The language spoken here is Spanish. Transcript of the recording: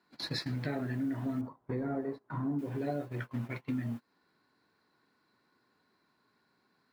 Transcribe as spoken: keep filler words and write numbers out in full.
Se sentaban en unos bancos plegables a ambos lados del compartimento.